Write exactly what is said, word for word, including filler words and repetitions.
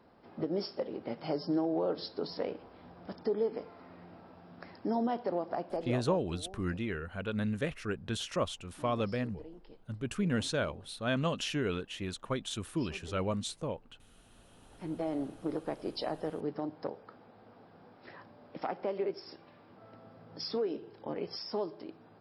the mystery that has no words to say, but to live it. No matter what I tell you. He has always, poor dear, had an inveterate distrust of Father Benwell, and between ourselves, I am not sure that she is quite so foolish as I once thought. And then we look at each other, we don't talk. If I tell you it's sweet or it's salty,